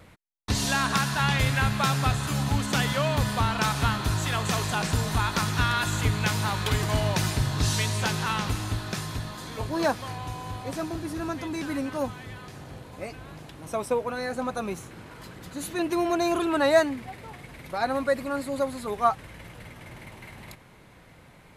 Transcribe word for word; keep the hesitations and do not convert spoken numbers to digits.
Lahat ay napapasubo sa'yo, para kang sinawsaw sa suka ang asim ng amoy mo. Minsan ang... O kuya, eh sampung piso naman itong bibilin ko. Eh, nasawsaw ko na yan sa matamis. Suspende mo muna yung roll mo na yan. Baka naman pwede ko nang susaw sa suka.